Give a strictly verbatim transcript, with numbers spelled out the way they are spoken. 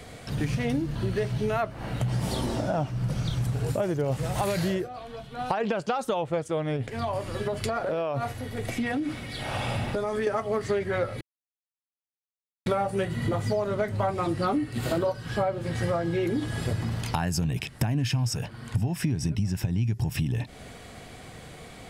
Die Schienen, die dichten ab. Ja, weiß ich doch. Aber die halten das Glas auch fest, oder nicht? Genau, und das Glas, ja. Glas zu fixieren, dann haben wir Abrutschwinkel. Glas nicht nach vorne wegwandern kann, dann läuft die Scheibe sozusagen gegen. Also Nick, deine Chance. Wofür sind diese Verlegeprofile?